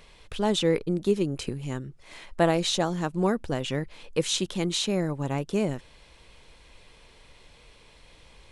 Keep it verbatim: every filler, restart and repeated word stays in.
pleasure in giving to him, but I shall have more pleasure if she can share what I give.